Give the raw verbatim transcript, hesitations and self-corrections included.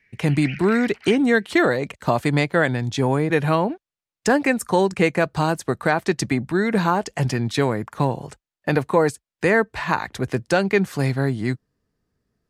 can be brewed in your Keurig coffee maker and enjoyed at home. Dunkin's cold K-Cup pods were crafted to be brewed hot and enjoyed cold. And of course, they're packed with the Dunkin' flavor you